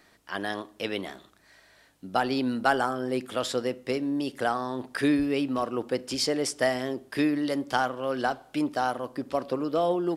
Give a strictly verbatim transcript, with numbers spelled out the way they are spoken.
Anan ebenan. Balim balan les cloches de Pemiclan, que e morlo petit Celestin, que l'entarro la pintarro, que porto l'udolu,